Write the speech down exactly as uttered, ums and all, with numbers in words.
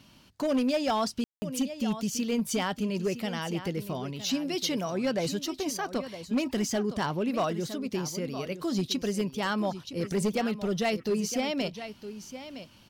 con i miei ospiti zittiti, silenziati nei due canali telefonici. Invece no, io adesso ci ho pensato, mentre salutavo, li voglio subito inserire, così ci presentiamo, eh, presentiamo il progetto insieme